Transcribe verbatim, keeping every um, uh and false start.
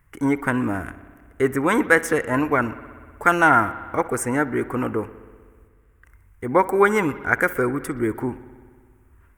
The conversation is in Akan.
Nye kwan ma edi wonyi betre enwan kwana okosenya breku no do. Iboko wonyim akafa wutu breku.